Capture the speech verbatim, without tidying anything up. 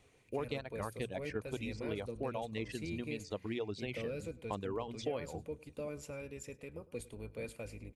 Organic architecture could easily afford all nations new means of realization on their own soil. Un poquito avanzada en ese tema, pues tú me puedes facilitar